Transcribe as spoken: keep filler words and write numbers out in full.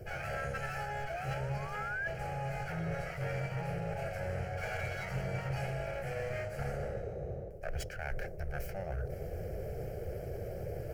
That was track number four.